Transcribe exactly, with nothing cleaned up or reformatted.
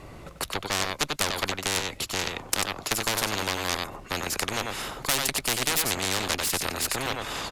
とか舞台を借りてきて、手塚治虫の漫画なんですけども、帰ってきて昼休みに読んだりしてたんですけども、